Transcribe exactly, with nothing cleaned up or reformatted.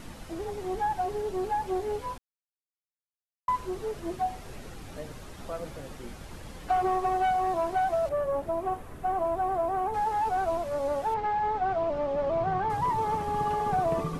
Parang